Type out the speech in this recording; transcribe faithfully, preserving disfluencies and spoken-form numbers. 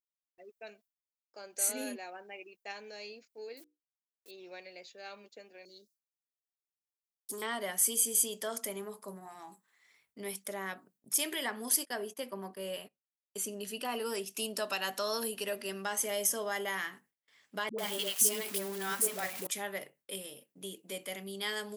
ahí con, con toda sí. la banda gritando ahí full, y bueno, le ayudaba mucho entre mí. Claro, sí, sí, sí, todos tenemos como nuestra... Siempre la música, viste, como que significa algo distinto para todos y creo que en base a eso va la, va las elecciones que uno hace para escuchar eh, di- determinada música.